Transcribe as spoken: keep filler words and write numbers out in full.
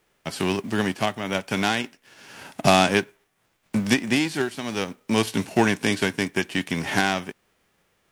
So we're going to be talking about that tonight. Uh, it, th these are some of the most important things I think that you can have